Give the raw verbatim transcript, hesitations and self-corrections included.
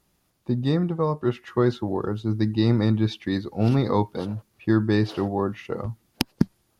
The Game Developers Choice Awards is the game industry's only open, peer-based awards show.